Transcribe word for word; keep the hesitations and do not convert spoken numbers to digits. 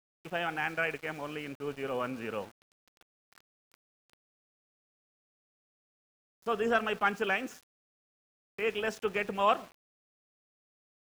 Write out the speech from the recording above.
five on Android came only in two thousand ten. So these are my punchlines. Take less to get more.